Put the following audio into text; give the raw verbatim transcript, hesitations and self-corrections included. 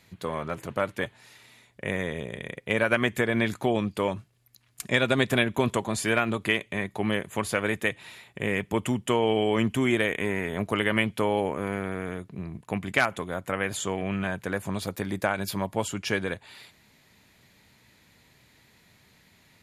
D'altra parte eh, era da mettere nel conto. Era da mettere nel conto, considerando che, eh, come forse avrete eh, potuto intuire, è un collegamento eh, complicato, che attraverso un telefono satellitare, insomma, può succedere